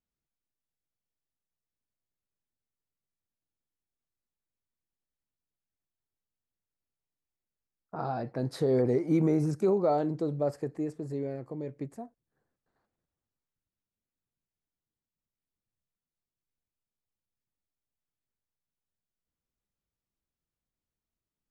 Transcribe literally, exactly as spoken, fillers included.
Ay, tan chévere. Y me dices que jugaban entonces básquet y después se iban a comer pizza.